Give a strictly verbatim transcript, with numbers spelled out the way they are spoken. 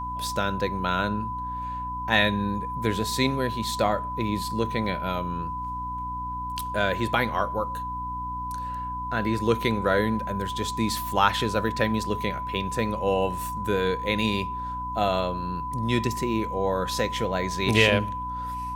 upstanding man. And there's a scene where he start he's looking at um uh, he's buying artwork, and he's looking round, and there's just these flashes every time he's looking at a painting of the any um nudity or sexualization. Yeah.